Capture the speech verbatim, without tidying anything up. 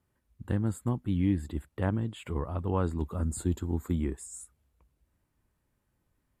They must not be used if damaged or otherwise look unsuitable for use.